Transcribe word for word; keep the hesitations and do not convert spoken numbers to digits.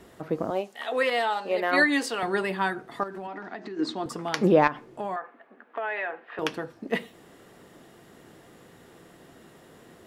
frequently. Well, you if know? you're using a really hard, hard water, I do this once a month. Yeah. Or buy a filter.